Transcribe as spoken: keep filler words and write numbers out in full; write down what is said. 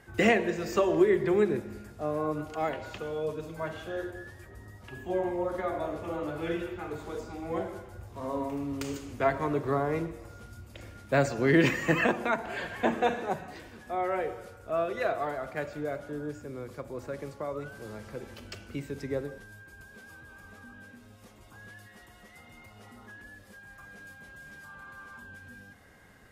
Damn, this is so weird doing this. Um, all right, so this is my shirt. Before my workout, I'm about to put on a hoodie, kind of sweat some more. Um, back on the grind. That's weird. All right, uh, yeah, all right, I'll catch you after this in a couple of seconds probably, when I cut it, piece it together.